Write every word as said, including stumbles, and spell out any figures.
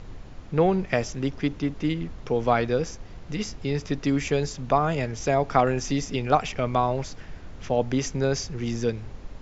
Known as liquidity providers, these institutions buy and sell currencies in large amounts for business reasons.